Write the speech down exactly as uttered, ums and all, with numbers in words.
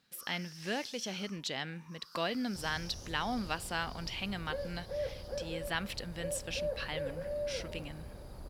Ein wirklicher Hidden Gem mit goldenem Sand, blauem Wasser und Hängematten, die sanft im Wind zwischen Palmen schwingen.